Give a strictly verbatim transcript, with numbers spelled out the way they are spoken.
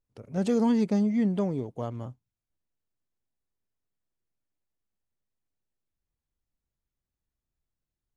的。那这个东西跟运动有关吗？